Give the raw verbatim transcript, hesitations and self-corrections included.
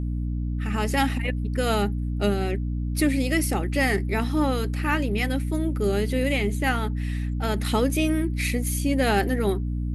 还好像还有一个呃，就是一个小镇，然后它里面的风格就有点像呃淘金时期的那种